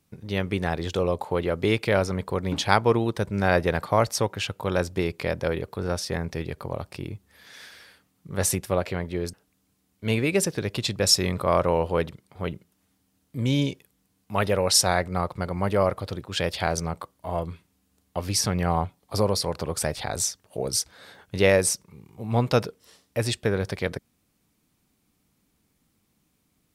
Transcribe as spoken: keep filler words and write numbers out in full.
egy ilyen bináris dolog, hogy a béke az, amikor nincs háború, tehát ne legyenek harcok, és akkor lesz béke, de hogy akkor az azt jelenti, hogy akkor valaki veszít, valaki meggyőz. Még végezetül egy kicsit beszéljünk arról, hogy, hogy mi Magyarországnak, meg a Magyar Katolikus Egyháznak a, a viszonya az orosz ortodox egyházhoz. Ugye ez, mondtad, ez is például tök érdekes.